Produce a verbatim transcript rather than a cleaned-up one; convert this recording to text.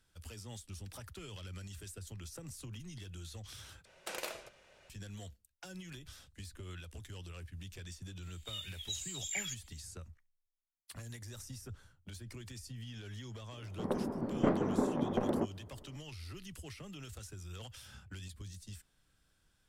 La présence de son tracteur à la manifestation de Sainte-Soline il y a deux ans. Finalement annulée, puisque la procureure de la République a décidé de ne pas la poursuivre en justice. Un exercice de sécurité civile lié au barrage de Touche-Poupin dans le sud de notre département jeudi prochain de neuf à seize heures. Le dispositif